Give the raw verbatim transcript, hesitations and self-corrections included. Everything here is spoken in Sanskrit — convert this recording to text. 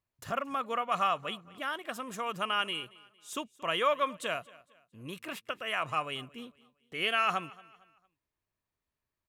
धर्मगुरवः वैज्ञानिकसंशोधनानि सुप्रयोगं च निकृष्टतया भावयन्ति, तेनाहं